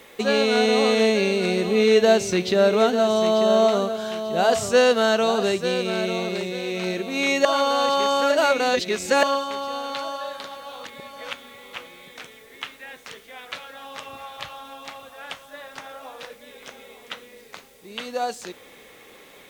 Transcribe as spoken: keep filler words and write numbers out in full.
بگیر دست کربلا دست مرا بگیر بیدادم رشک سر دست